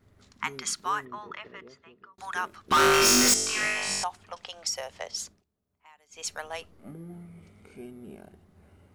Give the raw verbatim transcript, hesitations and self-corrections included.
And despite all efforts, they're gobbled up by this mysterious soft-looking surface. How does this relate? Mm, genial.